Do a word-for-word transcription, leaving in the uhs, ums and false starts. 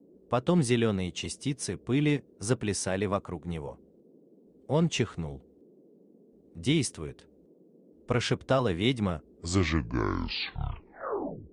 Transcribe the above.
Потом зеленые частицы пыли заплясали вокруг него. Он чихнул. «Действует», — прошептала ведьма, зажигаясь.